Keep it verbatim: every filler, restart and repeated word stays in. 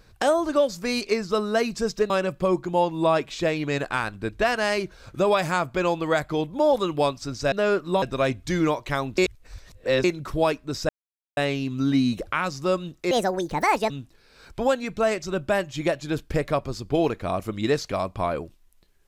Eldegoss V is the latest in line of Pokemon like Shaymin and Dedenne, though I have been on the record more than once and said no lie that I do not count it in quite the same league as them. It is a weaker version. But when you play it to the bench, you get to just pick up a supporter card from your discard pile.